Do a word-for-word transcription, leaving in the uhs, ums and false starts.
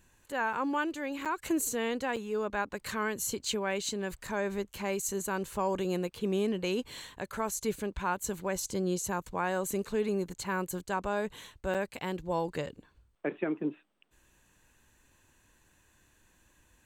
Uh, I'm wondering, how concerned are you about the current situation of COVID cases unfolding in the community across different parts of Western New South Wales, including the towns of Dubbo, Bourke and Walgett? Actually, I'm concerned.